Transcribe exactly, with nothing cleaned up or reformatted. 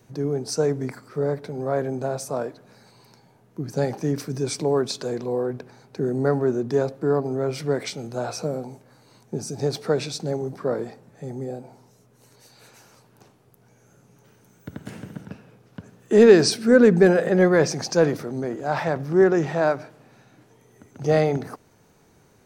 do and say be correct and right in thy sight. We thank thee for this Lord's Day, Lord, to remember the death, burial, and resurrection of thy Son. It's in his precious name we pray. Amen. It has really been an interesting study for me. I have really have gained